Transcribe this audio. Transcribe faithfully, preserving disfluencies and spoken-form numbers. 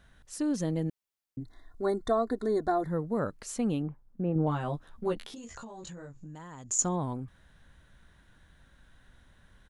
Susan in the went doggedly about her work, singing, meanwhile, what Keith called her mad song.